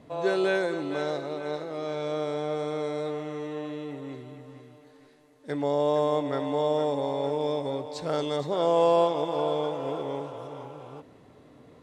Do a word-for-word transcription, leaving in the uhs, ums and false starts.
دل من امام ما تنها